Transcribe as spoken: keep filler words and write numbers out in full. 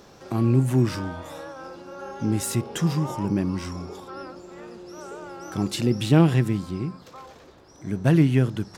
Un nouveau jour, mais c'est toujours le même jour. Quand il est bien réveillé, le balayeur de